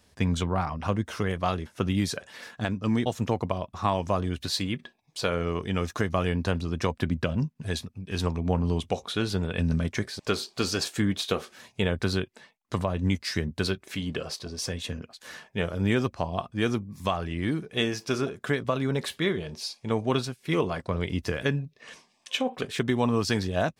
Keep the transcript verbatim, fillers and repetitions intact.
things around? How do we create value for the user? And, and we often talk about how value is perceived. So, you know, if create value in terms of the job to be done is is not one of those boxes in, in the matrix. Does does this food stuff, you know, does it provide nutrient? Does it feed us? Does it satiate us? You know, and the other part, the other value is, does it create value in experience? You know, what does it feel like when we eat it? And chocolate should be one of those things, yeah,